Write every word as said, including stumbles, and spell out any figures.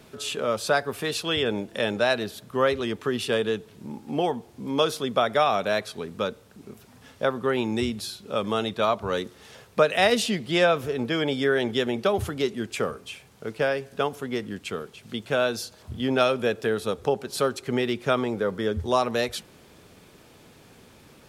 Uh, sacrificially, and, and that is greatly appreciated, more mostly by God, actually, but Evergreen needs uh, money to operate. But as you give and do any year-end giving, don't forget your church, okay? Don't forget your church, because you know that there's a pulpit search committee coming. There'll be a lot of extra